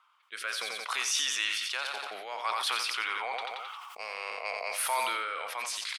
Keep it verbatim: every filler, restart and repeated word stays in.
de façon précise et efficace pour pouvoir raccourcir le cycle de vente en, en, en, fin, de, en fin de cycle.